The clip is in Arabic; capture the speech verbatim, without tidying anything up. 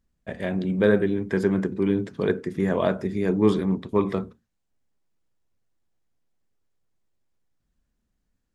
يعني البلد اللي انت زي ما انت بتقول اللي انت اتولدت فيها وقعدت فيها جزء من طفولتك.